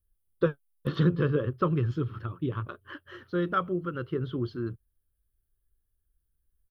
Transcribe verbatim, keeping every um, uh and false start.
对对对对，重点是葡萄牙，所以大部分的天数是